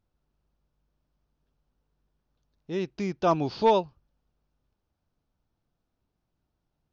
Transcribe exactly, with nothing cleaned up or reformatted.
Эй, ты там ушел?